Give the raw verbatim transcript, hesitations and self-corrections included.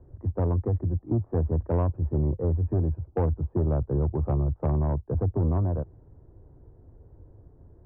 siis on keskityt itseesi etkä lapsisi, niin ei se syyllisyys poistu sillä, että joku sanoo, että sä on ollut, ja se tunne on edes.